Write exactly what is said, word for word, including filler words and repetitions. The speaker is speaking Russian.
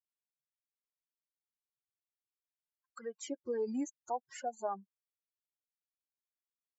включи плейлист топ шазам